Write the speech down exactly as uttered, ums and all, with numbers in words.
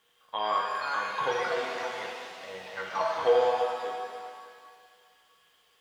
are um, co-creating and, and are core